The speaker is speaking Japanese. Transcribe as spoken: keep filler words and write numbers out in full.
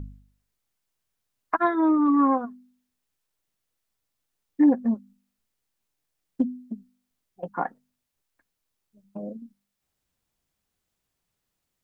ああ、うんうん。うんうん、はいはい。